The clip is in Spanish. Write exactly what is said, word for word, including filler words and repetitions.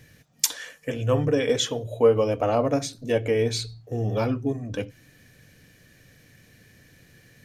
El nombre es un juego de palabras ya que es un álbum de